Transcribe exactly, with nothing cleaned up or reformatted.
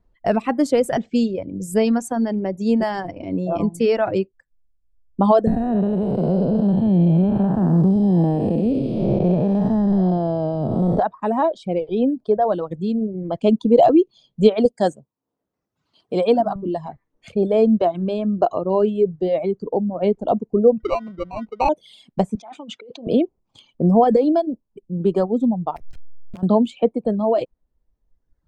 محدش هيسأل فيه، يعني مش زي مثلا المدينة. يعني اه. انت ايه رأيك؟ ما هو ده. منطقه بحالها شارعين كده ولا واخدين مكان كبير قوي، دي عيله كذا. العيله بقى مم. كلها خلان بعمام بقرايب، عيله الام وعيله الاب كلهم تلاقيهم متجمعين في بعض. بس انت عارفه مشكلتهم ايه؟ ان هو دايما بيجوزوا من بعض، ما عندهمش حته ان هو